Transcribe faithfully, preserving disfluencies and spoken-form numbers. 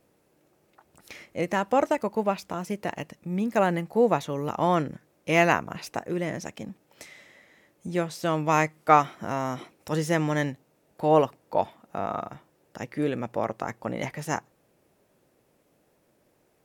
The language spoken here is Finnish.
Eli tämä portaikko kuvastaa sitä, että minkälainen kuva sulla on elämästä yleensäkin. Jos se on vaikka äh, tosi semmoinen kolkko äh, tai kylmä portaikko, niin ehkä sä